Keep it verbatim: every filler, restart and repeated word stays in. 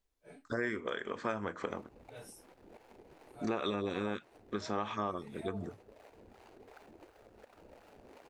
ايوه ايوه، فاهمك فاهمك. بس ف لا لا لا لا، بصراحة جامدة.